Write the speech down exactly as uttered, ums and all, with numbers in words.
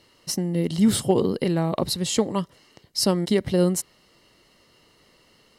sådan, øh, livsråd eller observationer, som giver pladen